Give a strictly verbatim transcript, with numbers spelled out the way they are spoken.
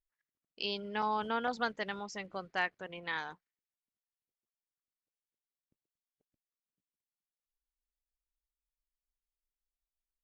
y no, no nos mantenemos en contacto ni nada.